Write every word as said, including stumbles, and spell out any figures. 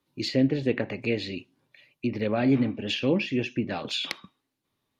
i centres de catequesi, i treballen en presons i hospitals.